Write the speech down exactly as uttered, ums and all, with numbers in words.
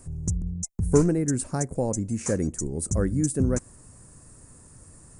Furminator's high-quality de-shedding tools are used in